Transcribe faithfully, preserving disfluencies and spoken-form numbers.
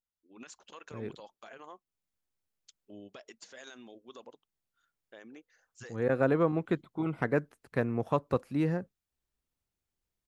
وناس كتار كانوا ايوه. متوقعينها، وبقت فعلا موجوده برضه. فاهمني؟ زي وهي غالبا ممكن تكون حاجات كان مخطط ليها،